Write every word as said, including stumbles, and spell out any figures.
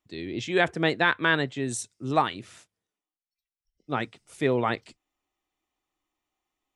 do is you have to make that manager's life like feel like